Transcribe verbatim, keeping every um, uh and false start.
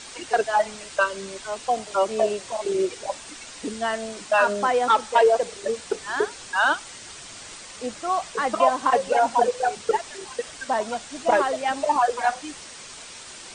dibandingkan kondisi dengan apa yang terjadi sebelumnya, itu ada hal yang berbeda, banyak juga hal yang